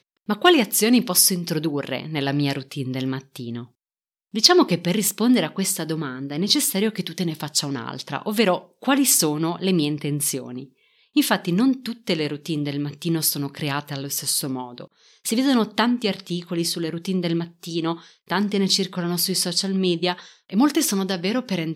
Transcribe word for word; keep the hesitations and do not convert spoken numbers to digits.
Ma quali azioni posso introdurre nella mia routine del mattino? Diciamo che per rispondere a questa domanda è necessario che tu te ne faccia un'altra, ovvero quali sono le mie intenzioni. Infatti non tutte le routine del mattino sono create allo stesso modo. Si vedono tanti articoli sulle routine del mattino, tante ne circolano sui social media e molte sono davvero per